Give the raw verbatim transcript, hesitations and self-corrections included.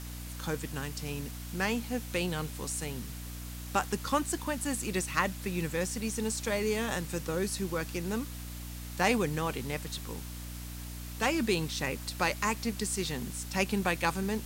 COVID nineteen may have been unforeseen, but the consequences it has had for universities in Australia and for those who work in them, they were not inevitable. They are being shaped by active decisions taken by government